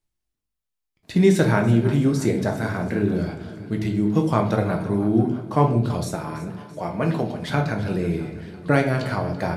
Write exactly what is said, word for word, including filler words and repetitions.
ที่นี่สถานีวิทยุเสียงจากทหารเรือวิทยุเพื่อความตระหนักรู้ข้อมูลข่าวสารความมั่นคงของชาติทางทะเลรายงานข่าวอากาศ